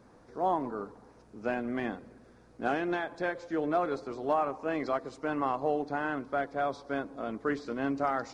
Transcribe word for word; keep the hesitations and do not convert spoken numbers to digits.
stronger than men. Now in that text you'll notice there's a lot of things. I could spend my whole time, in fact Hal spent and preached an entire